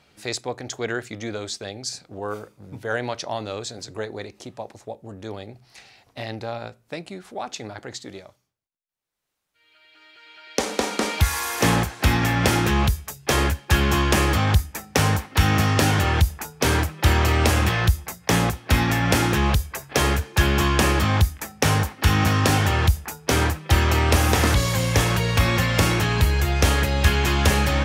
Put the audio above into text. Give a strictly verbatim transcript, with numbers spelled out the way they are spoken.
Facebook and Twitter, if you do those things, we're very much on those, and it's a great way to keep up with what we're doing. And uh, thank you for watching MacBreak Studio.